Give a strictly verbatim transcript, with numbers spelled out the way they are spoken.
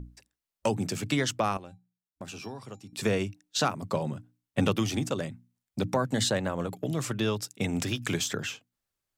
Ook niet de verkeerspalen, maar ze zorgen dat die twee samenkomen. En dat doen ze niet alleen. De partners zijn namelijk onderverdeeld in drie clusters.